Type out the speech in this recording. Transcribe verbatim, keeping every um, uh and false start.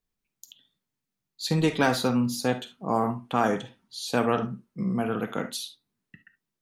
Cindy Klassen set or tied several medal records.